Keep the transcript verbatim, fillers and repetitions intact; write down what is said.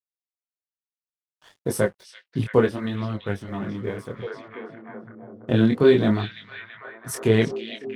Exacto. Y por eso mismo me parece una buena idea hacerlo así. El único dilema es que